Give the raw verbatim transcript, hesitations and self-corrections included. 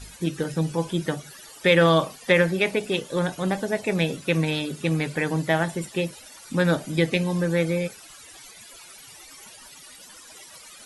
un poquito. Pero, pero fíjate que una, una cosa que me, que me, que me preguntabas es que, bueno, yo tengo un bebé de